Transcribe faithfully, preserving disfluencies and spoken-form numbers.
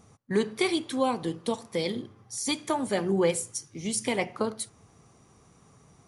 Le territoire de Tortel s'étend vers l'ouest jusqu'à la côte.